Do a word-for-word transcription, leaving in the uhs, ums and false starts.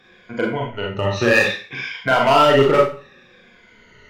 del mundo. Entonces, nada más yo creo